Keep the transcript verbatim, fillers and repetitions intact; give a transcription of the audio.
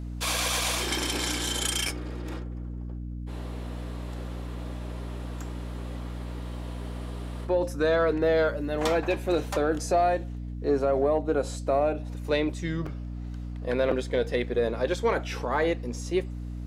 Bolts there and there, and then what I did for the third side is I welded a stud, the flame tube, and then I'm just going to tape it in. I just want to try it and see if